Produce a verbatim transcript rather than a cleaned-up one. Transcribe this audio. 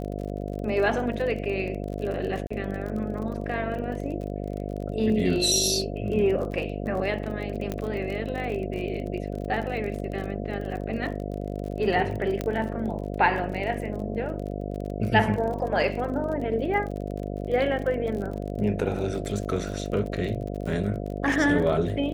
me baso mucho de que lo, las que ganaron un Oscar o algo así. Y, y digo, ok, me voy a tomar el tiempo de verla y de disfrutarla y ver si realmente vale la pena. Y las películas como palomeras, según yo, las pongo como de fondo en el día y ahí las estoy viendo. Mientras haces otras cosas, ok, bueno, ajá, se vale. Sí.